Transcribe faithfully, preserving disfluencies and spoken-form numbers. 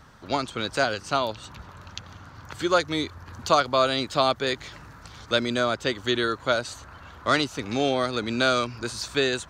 once when it's at its house. If you'd like me to talk about any topic, let me know. I take a video request or anything more, let me know. This is Fizz.